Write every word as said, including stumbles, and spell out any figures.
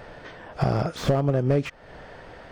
Uh, so I'm going to make